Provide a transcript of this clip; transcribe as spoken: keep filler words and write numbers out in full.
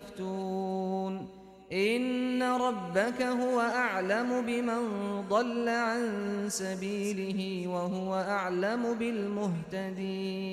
يفتون إن ربك هو أعلم بمن ضل عن سبيله وهو أعلم بالمهتدين